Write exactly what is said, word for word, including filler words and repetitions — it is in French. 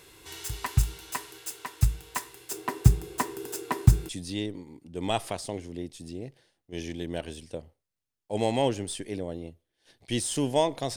Étudier de ma façon que je voulais étudier, mais j'ai eu les meilleurs résultats. Au moment où je me suis éloigné. Puis souvent, quand